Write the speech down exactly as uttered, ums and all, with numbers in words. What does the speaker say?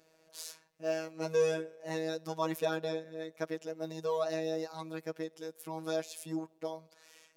Men då var det fjärde kapitlet, men idag är jag i andra kapitlet från vers fjorton.